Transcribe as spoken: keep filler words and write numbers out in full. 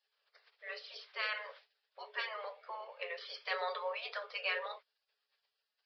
Le système OpenMoko et le système Android ont également